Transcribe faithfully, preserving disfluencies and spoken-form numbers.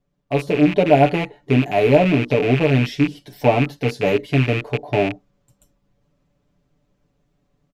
Aus der Unterlage, den Eiern und der oberen Schicht formt das Weibchen den Kokon.